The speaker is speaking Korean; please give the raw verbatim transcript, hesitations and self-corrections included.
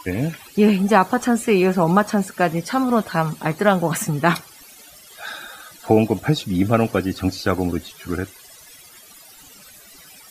네. 예, 이제 아빠 찬스에 이어서 엄마 찬스까지 참으로 다 알뜰한 것 같습니다. 보험금 팔십이만 원까지 정치 자금으로 지출을 했.